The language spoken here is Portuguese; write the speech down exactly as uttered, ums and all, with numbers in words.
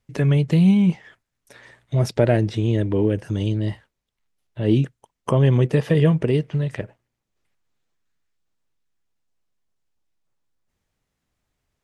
E também tem umas paradinhas boas também, né? Aí come muito é feijão preto, né, cara?